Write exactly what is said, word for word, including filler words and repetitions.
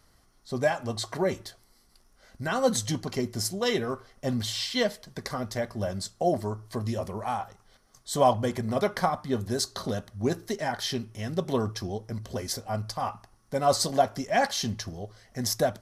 So that looks great. Now let's duplicate this later and shift the contact lens over for the other eye. So I'll make another copy of this clip with the action and the blur tool and place it on top. Then I'll select the action tool and step